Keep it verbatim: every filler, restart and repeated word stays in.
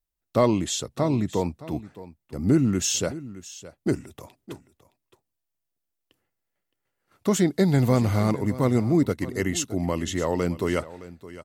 Tallissa tallitonttu ja myllyssä myllytonttu. Tosin ennen vanhaan oli paljon muitakin eriskummallisia olentoja,